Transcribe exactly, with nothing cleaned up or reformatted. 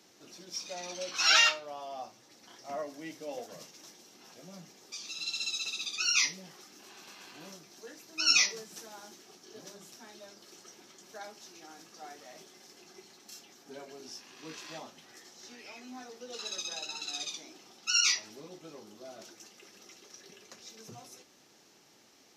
The two Scarlets are, uh, are a week older. Come on. Come on. Where's the one that was, uh, that was kind of grouchy on Friday? That was, which one? She only had a little bit of red on her, I think. A little bit of red. She was mostly...